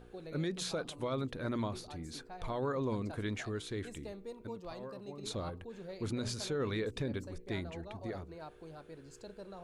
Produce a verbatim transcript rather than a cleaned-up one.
Amid such violent animosities, power alone could ensure safety, and the power of one side was necessarily attended with danger to the other.